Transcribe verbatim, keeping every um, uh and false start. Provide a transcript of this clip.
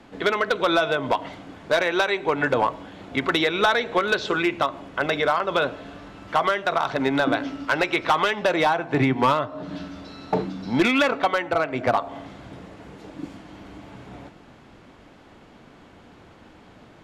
இவனை மட்டும் கொல்லாதம்பான், வேற எல்லாரையும் கொன்னுடுவான். இப்படி எல்லாரையும் கொல்ல சொல்லிட்டான். அன்னைக்கு ராணுவ கமாண்டராக நின்னவன், அன்னைக்கு கமாண்டர் யாரு தெரியுமா? மில்லர் கமாண்டரா நிக்கிறான்.